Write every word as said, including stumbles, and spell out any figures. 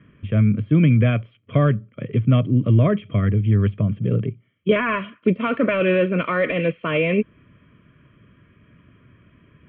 I'm assuming that's part, if not a large part, of your responsibility. Yeah, we talk about it as an art and a science.